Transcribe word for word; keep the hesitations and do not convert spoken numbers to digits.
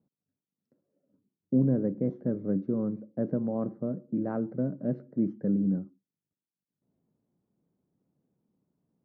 Una d'aquestes regions és amorfa i l'altra és cristal·lina.